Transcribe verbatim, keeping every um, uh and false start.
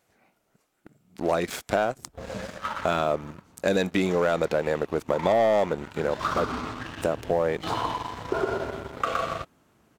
life path. Um, and then being around that dynamic with my mom, and, you know, at that point,